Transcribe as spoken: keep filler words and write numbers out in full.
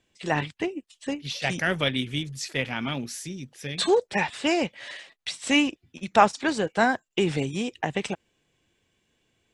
particularités, tu sais. Puis chacun puis, va les vivre différemment aussi, tu sais. Tout à fait. Puis, tu sais, ils passent plus de temps éveillés avec leur